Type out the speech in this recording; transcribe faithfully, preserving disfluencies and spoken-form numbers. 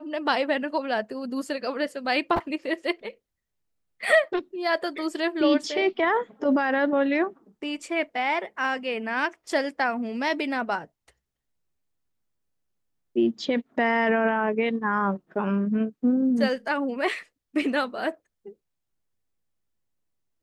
अपने भाई बहनों को बुलाती हूँ दूसरे कमरे से, भाई पानी दे दे। या तो दूसरे फ्लोर से। पीछे क्या, दोबारा बोलियो। पीछे पैर आगे नाक, चलता हूँ मैं बिना बात। पीछे पैर और आगे नाक, हम्म, हम्म, चलता हूँ मैं बिना बात।